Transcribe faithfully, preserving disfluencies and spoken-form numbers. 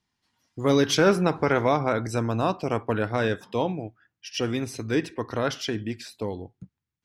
Величезна перевага екзаменатора полягає в тому, що він сидить по кращий бік столу.